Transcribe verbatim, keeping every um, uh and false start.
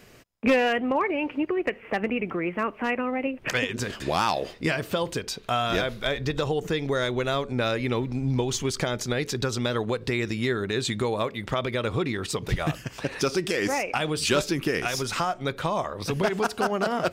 Good morning. Can you believe it's seventy degrees outside already? Wow. Yeah, I felt it. Uh, yep. I, I did the whole thing where I went out and, uh, you know, most Wisconsinites, it doesn't matter what day of the year it is, you go out, you probably got a hoodie or something on. Just in case. Right. I was just in case. I was hot in the car. I was like, wait, what's going on?